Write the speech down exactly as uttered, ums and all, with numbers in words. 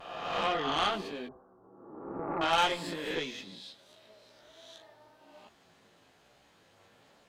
Moving on to Writings of Ephesians.